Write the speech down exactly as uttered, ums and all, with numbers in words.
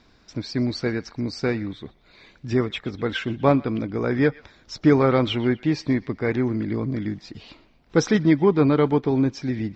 всему Советскому Союзу. Девочка с большим бантом на голове спела оранжевую песню и покорила миллионы людей. В последние годы она работала на телевидении.